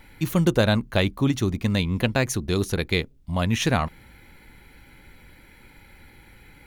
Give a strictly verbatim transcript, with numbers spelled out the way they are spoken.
ഈ ഫണ്ട് തരാൻ കൈക്കൂലി ചോദിക്കുന്ന ഇൻകം ടാക്സ് ഉദ്യോഗസ്ഥരൊക്കെ മനുഷ്യരാണോ?